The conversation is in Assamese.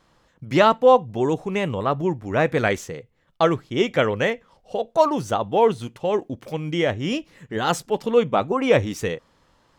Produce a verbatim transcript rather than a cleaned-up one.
ব্যাপক বৰষুণে নলাবোৰ বুৰাই পেলাইছে আৰু সেইকাৰণে সকলো জাবৰ-জোঁথৰ ওফন্দি আহি ৰাজপথলৈ বাগৰি আহিছে।